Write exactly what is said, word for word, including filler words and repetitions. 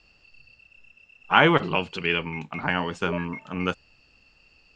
I would love to meet him and hang out with him and